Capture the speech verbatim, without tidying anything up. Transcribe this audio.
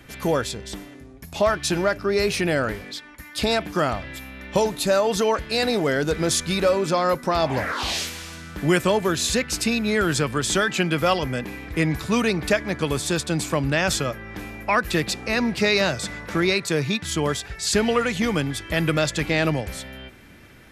courses, parks and recreation areas, campgrounds, hotels, or anywhere that mosquitoes are a problem. With over sixteen years of research and development, including technical assistance from NASA, Arctic's M K S creates a heat source similar to humans and domestic animals.